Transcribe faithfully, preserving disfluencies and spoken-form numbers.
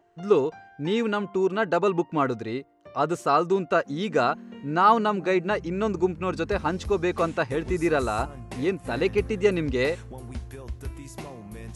ಮೊದ್ಲು ನೀವ್ ನಮ್ ಟೂರ್ನ ಡಬಲ್ ಬುಕ್ ಮಾಡುದ್ರಿ, ಅದ್ ಸಾಲ್ದೂಂತ ಈಗ ನಾವ್ ನಮ್ ಗೈಡ್ನ ಇನ್ನೊಂದ್ ಗುಂಪ್ನೋರ್ ಜೊತೆ ಹಂಚ್ಕೋಬೇಕು ಅಂತ ಹೇಳ್ತಿದೀರಲ, ಏನ್ ತಲೆ ಕೆಟ್ಟಿದ್ಯಾ ನಿಮ್ಗೆ?